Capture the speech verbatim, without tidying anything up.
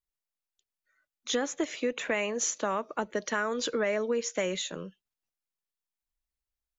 Just a few trains stop at the town's railway station.